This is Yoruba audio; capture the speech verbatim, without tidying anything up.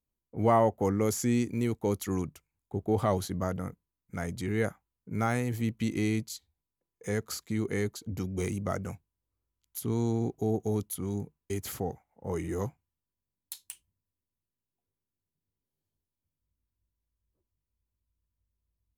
wa ọkọ̀ lọ sí New Court Road, Cocoa House, Ìbàdàn, Nàìjíríà nine V P H X Q X Dùgbẹ̀, Ìbàdàn two thousand two eight four, Ọ̀yọ́.